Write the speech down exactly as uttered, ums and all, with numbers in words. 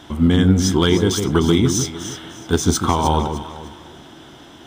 of Min's latest release. This is called